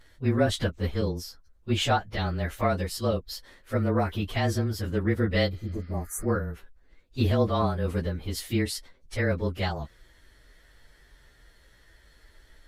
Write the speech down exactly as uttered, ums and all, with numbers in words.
We rushed up the hills. We shot down their farther slopes. From the rocky chasms of the riverbed he did not swerve. He held on over them his fierce, terrible gallop.